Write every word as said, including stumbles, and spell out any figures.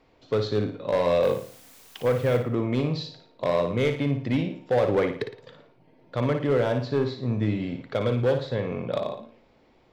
special. Uh, what you have to do means uh, mate in three for white. Comment your answers in the comment box and uh,